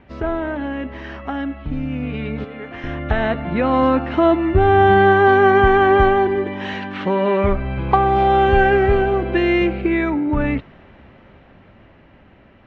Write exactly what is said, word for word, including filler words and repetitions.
side, I'm here at your command, for I'll be here waiting.